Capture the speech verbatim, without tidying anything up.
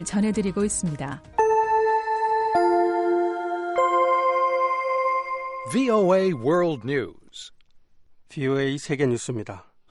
전해드리고 있습니다. 브이오에이 World News. 브이오에이 세계 뉴스입니다.